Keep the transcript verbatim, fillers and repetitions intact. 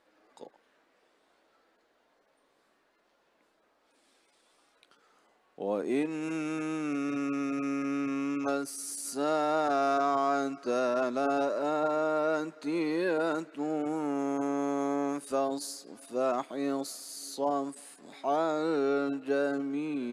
こうわインナッサアタラアティヤトンファスファヒッサフハルジャミ